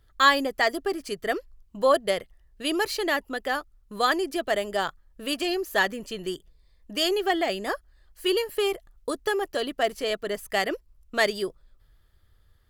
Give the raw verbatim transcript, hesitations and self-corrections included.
ఆయన తదుపరి చిత్రం బోర్డర్ విమర్శనాత్మక, వాణిజ్యపరంగా విజయం సాధించింది, దేనివల్ల అయిన ఫిలింఫేర్ ఉత్తమ తొలి పరిచయ పురస్కారం మరియు